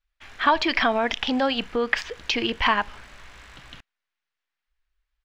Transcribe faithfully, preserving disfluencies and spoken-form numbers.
How to convert Kindle eBooks to E P U B.